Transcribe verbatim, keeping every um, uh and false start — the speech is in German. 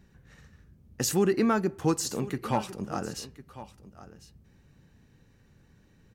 Es wurde immer geputzt und gekocht und alles.